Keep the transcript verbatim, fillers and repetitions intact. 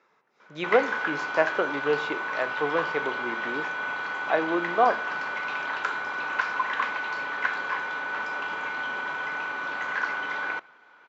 Given his tested leadership and proven capabilities, I would not